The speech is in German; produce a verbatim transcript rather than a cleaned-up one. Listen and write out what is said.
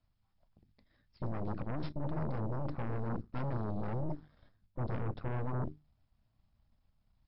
Sie war die Großmutter der Bildhauerin Annie Young und der Autorin